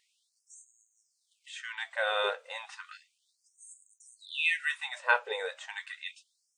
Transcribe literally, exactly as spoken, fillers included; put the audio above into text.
Tunica intima. Everything is happening in the tunica intima.